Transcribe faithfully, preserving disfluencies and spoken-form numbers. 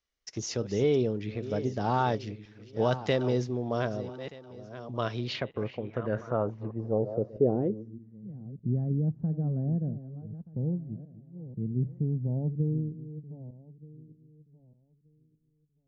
que se odeiam, de rivalidade, ou até mesmo uma, uma rixa por conta dessas divisões sociais. E aí essa galera, eles se envolvem